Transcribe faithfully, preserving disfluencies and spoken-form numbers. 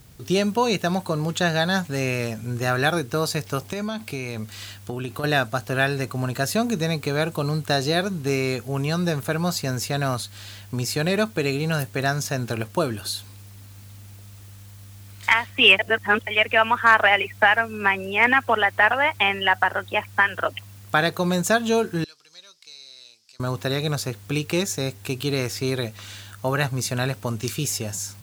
tiempo y estamos con muchas ganas de, de hablar de todos estos temas que publicó la Pastoral de Comunicación, que tienen que ver con un taller de unión de enfermos y ancianos misioneros, peregrinos de esperanza entre los pueblos. Así es, es un taller que vamos a realizar mañana por la tarde en la parroquia San Roque. Para comenzar, yo lo primero que, que me gustaría que nos expliques es qué quiere decir obras misionales pontificias.